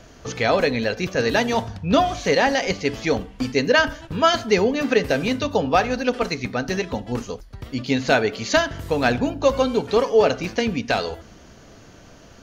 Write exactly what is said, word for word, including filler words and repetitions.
Que ahora en el Artista del Año no será la excepción y tendrá más de un enfrentamiento con varios de los participantes del concurso y quién sabe, quizá con algún co-conductor o artista invitado.